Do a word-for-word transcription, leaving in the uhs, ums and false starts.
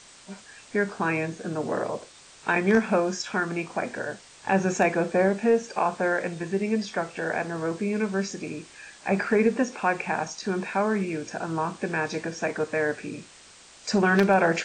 your clients in the world. I'm your host, Harmony Quaker. As a psychotherapist, author, and visiting instructor at Naropa University, I created this podcast to empower you to unlock the magic of psychotherapy. To learn about our